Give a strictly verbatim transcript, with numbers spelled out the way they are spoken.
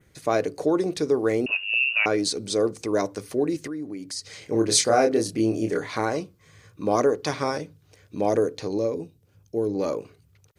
classified according to the range of values observed throughout the forty-three weeks and were described as being either high, moderate to high, moderate to low, or low.